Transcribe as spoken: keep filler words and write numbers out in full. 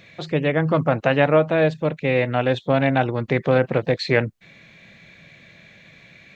Los que llegan con pantalla rota es porque no les ponen algún tipo de protección.